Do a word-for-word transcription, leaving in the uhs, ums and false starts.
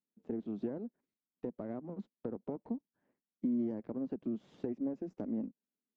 servicio social, te pagamos, pero poco, y acabándose tus seis meses también